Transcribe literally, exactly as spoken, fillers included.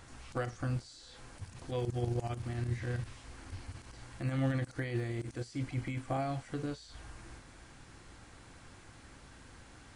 reference global log manager, and then we're going to create a the C P P file for this.